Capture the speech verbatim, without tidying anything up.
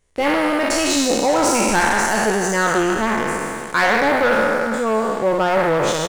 Family limitation will always be practiced as it is now being practiced, either by birth control or by abortion.